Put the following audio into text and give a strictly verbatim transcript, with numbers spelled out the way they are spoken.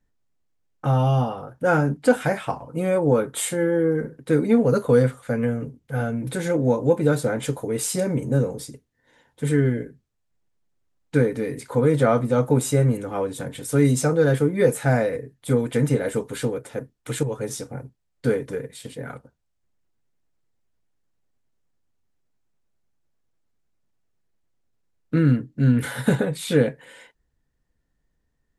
啊，那这还好，因为我吃，对，因为我的口味反正，嗯，就是我我比较喜欢吃口味鲜明的东西，就是对对，口味只要比较够鲜明的话，我就喜欢吃。所以相对来说，粤菜就整体来说不是我太不是我很喜欢。对对，是这样的。嗯嗯，是